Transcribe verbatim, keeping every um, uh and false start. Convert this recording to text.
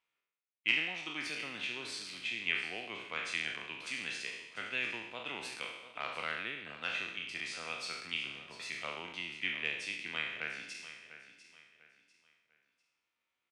Или, может быть, это началось с изучения влогов по теме продуктивности, когда я был подростком, а параллельно начал интересоваться книгами по психологии в библиотеке моих родителей.